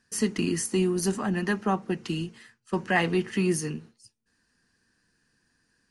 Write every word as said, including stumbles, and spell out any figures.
cities the use of another property for private reasons.